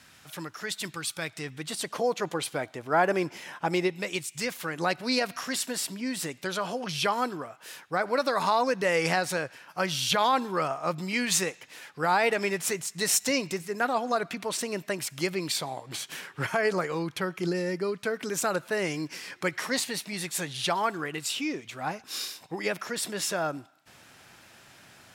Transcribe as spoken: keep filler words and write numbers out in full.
from a Christian perspective, but just a cultural perspective, right? I mean, I mean, it, it's different. Like we have Christmas music. There's a whole genre, right? What other holiday has a, a genre of music, right? I mean, it's it's distinct. It's not a whole lot of people singing Thanksgiving songs, right? Like, oh, turkey leg, oh, turkey leg. It's not a thing. But Christmas music's a genre, and it's huge, right? Where we have Christmas... Um,